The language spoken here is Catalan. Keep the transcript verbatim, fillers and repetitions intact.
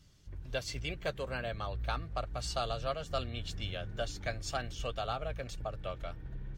Decidim que tornarem al camp per passar les hores del migdia, descansant sota l'arbre que ens pertoca.